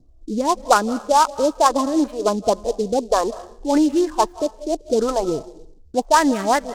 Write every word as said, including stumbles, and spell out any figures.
या स्वामीच्या असाधारण जीवन पद्धतीबद्दल कोणीही हस्तक्षेप करू नये, असा न्यायाधीश